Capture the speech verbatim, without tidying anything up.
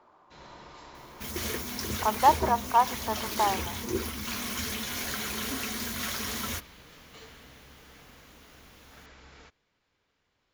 Когда ты расскажешь эту тайну?